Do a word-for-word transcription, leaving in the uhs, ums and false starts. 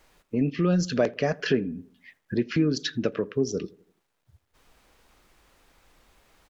influenced by Catherine, refused the proposal.